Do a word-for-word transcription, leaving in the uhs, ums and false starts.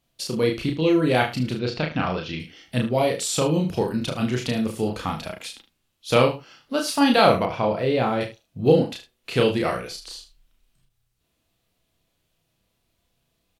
the way people are reacting to this technology and why it's so important to understand the full context. So let's find out about how A I won't kill the artists.